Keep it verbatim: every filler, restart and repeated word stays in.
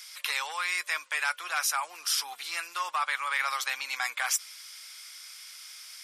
Que hoy temperaturas aún subiendo, va a haber nueve grados de mínima en Castilla.